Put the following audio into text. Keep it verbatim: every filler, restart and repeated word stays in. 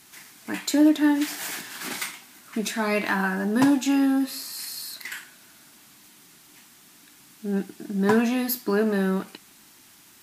like two other times. We tried uh, the Moo Juice, M Moo Juice, Blue Moo,